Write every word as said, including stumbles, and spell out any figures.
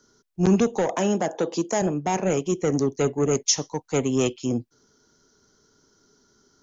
Munduko hainbat tokitan barre egiten dute gure txokokeriekin.